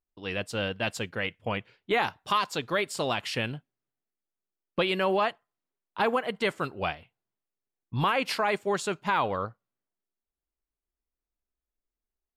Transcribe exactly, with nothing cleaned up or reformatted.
That's a that's a great point. Yeah, pot's a great selection. But you know what? I went a different way. My Triforce of Power